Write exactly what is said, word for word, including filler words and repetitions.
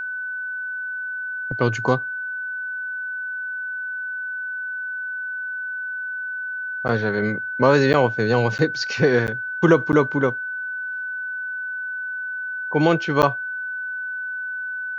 T'as perdu quoi? Ah, j'avais. Bah, vas-y, viens, on refait, viens, on refait, parce que. Pull up, pull up, pull up. Comment tu vas?